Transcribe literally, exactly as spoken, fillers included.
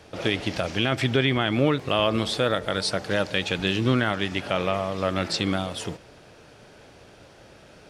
Echitabil. Ne-am fi dorit mai mult la atmosfera care s-a creat aici, deci nu ne-am ridicat la, la înălțimea sub.